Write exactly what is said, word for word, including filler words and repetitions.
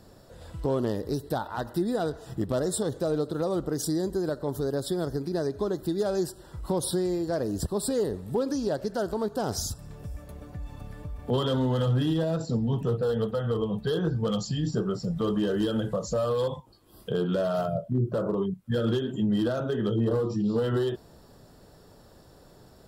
con eh, esta actividad, y para eso está del otro lado el presidente de la Confederación Argentina de Colectividades, José Gareis. José, buen día, ¿qué tal? ¿Cómo estás? Hola, muy buenos días, un gusto estar en contacto con ustedes. Bueno, sí, se presentó el día viernes pasado eh, la fiesta provincial del inmigrante, que los días ocho y nueve